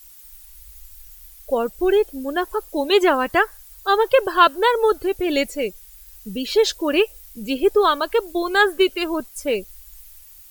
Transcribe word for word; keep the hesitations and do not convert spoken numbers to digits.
Corporate মুনাফা কমে যাওয়াটা আমাকে ভাবনার মধ্যে ফেলেছে, বিশেষ করে যেহেতু আমাকে বোনাস দিতে হচ্ছে।